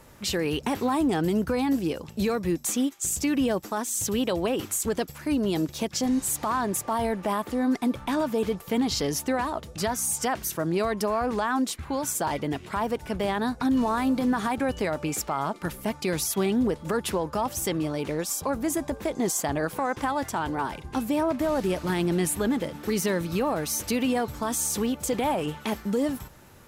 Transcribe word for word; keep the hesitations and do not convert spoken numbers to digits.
Luxury at Langham in Grandview. Your boutique Studio Plus suite awaits with a premium kitchen, spa-inspired bathroom, and elevated finishes throughout. Just steps from your door, lounge poolside in a private cabana, unwind in the hydrotherapy spa, perfect your swing with virtual golf simulators, or visit the fitness center for a Peloton ride. Availability at Langham is limited. Reserve your Studio Plus suite today at live